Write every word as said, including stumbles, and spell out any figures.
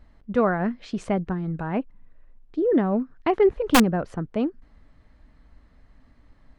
"Dora," she said by and by, "do you know, I've been thinking about something."